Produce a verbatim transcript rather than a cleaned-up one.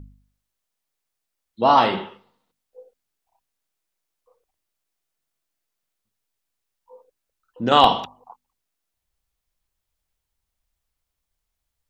Vai. No.